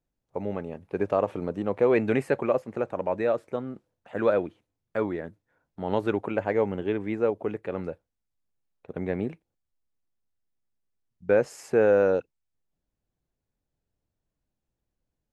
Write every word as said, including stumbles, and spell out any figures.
عموما يعني ابتديت اعرف المدينه وكده، واندونيسيا كلها اصلا طلعت على بعضيها اصلا حلوه قوي قوي يعني، مناظر وكل حاجه ومن غير فيزا وكل الكلام ده، كلام جميل. بس آه،